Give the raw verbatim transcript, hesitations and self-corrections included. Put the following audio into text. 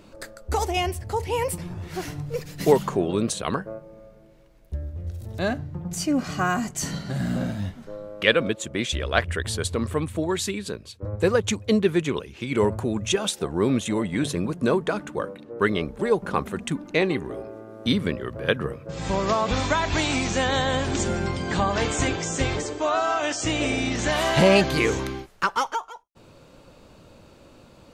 C cold hands, cold hands. Or cool in summer. Huh? Too hot. Get a Mitsubishi electric system from Four Seasons. They let you individually heat or cool just the rooms you're using with no ductwork, bringing real comfort to any room, even your bedroom. For all the right reasons, call eight six six, four seasons. Thank you. Ow, ow, ow.